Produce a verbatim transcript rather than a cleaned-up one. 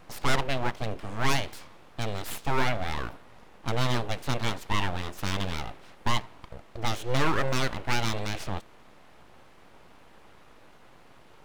started me looking great in the story world, and then it would sometimes better when it's animated. But there's no amount of great animation